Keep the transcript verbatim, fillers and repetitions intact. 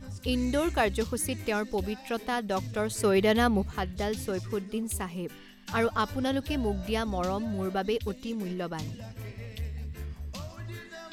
ইন্দোৰ কাৰ্যসূচীত তেওঁৰ পবিত্ৰতা ডক্টৰ চৈয়দনা মুফাদ্দাল চৈফুদ্দিন চাহেব আৰু আপোনালোকে মোক দিয়া মৰম মোৰ বাবে অতি মূল্যৱান।